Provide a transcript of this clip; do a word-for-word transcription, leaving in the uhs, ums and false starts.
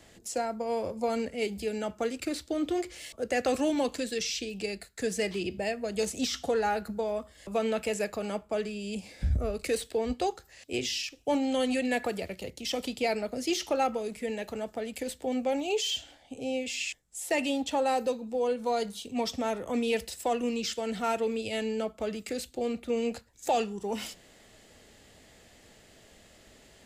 Van egy nappali központunk, tehát a roma közösségek közelébe, vagy az iskolákba vannak ezek a nappali központok, és onnan jönnek a gyerekek is, akik járnak az iskolába, ők jönnek a nappali központban is, és szegény családokból, vagy most már amiért falun is van három ilyen nappali központunk, faluról.